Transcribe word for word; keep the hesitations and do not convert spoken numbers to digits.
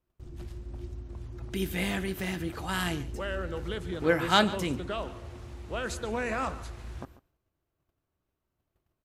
Be very, very quiet. Where in oblivion We're are we hunting. To go? Where's the way out?